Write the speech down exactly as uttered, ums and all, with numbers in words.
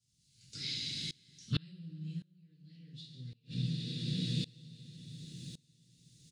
I will mail your letters for you.